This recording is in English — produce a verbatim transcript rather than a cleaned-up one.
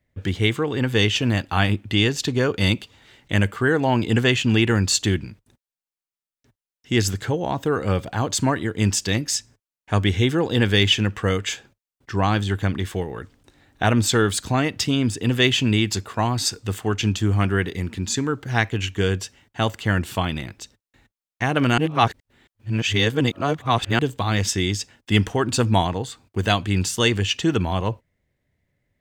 behavioral innovation at Ideas to Go, Incorporated, and a career-long innovation leader and student. He is the co-author of Outsmart Your Instincts, How Behavioral Innovation Approach Drives Your Company Forward. Adam serves client teams' innovation needs across the Fortune two hundred in consumer packaged goods, healthcare, and finance. Adam and I talk about cognitive biases, the importance of models without being slavish to the model,